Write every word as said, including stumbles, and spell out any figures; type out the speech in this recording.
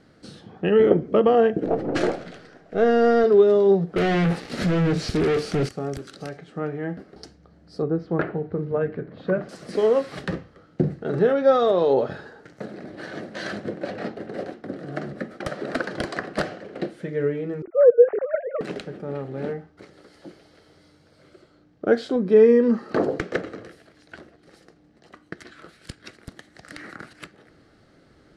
Here we go. Bye-bye. And we'll go and see what's inside this package right here. So this one opens like a chest, sort of. And here we go. Figurine. And check that out later. Actual game.